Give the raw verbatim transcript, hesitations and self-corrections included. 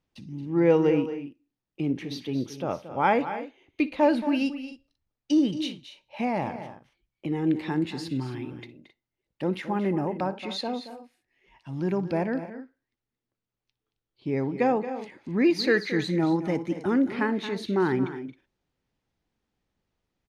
It's really interesting stuff. Why? Because we each have an unconscious mind. Don't you want to know about yourself a little better? Here we go. Researchers know that the unconscious mind